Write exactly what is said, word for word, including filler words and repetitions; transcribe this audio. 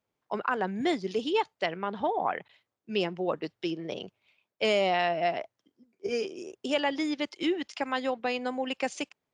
om alla möjligheter man har med en vårdutbildning. Eh, hela livet ut kan man jobba inom olika sektorer.